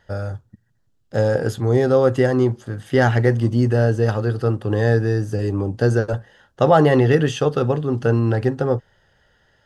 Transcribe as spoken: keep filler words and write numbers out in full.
آه، اسمه ايه دوت يعني ف- فيها حاجات جديدة زي حديقة انطونيادس زي المنتزه. طبعا يعني غير الشاطئ برضو انت انك انت ما